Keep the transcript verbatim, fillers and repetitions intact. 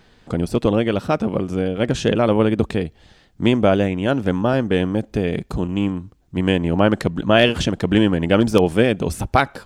אני עושה אותו על רגל אחת, אבל זה רגע שאלה לבוא להגיד, אוקיי, מי הם בעלי העניין ומה הם באמת קונים ממני, או מה, מקבל, מה הערך שמקבלים ממני, גם אם זה עובד או ספק,